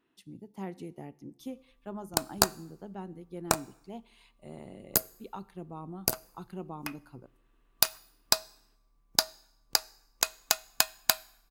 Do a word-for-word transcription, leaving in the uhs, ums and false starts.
açmayı da tercih ederdim ki Ramazan ayında da ben de genellikle e, bir akrabama akrabamda kalırım.